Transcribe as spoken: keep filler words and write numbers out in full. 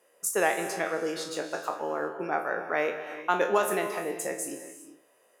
to that intimate relationship, the couple or whomever, right? Um, it wasn't intended to exceed.